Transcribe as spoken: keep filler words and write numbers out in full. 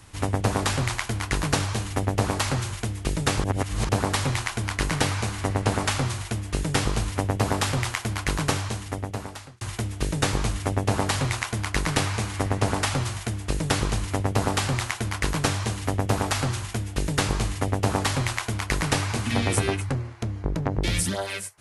Music, it's life.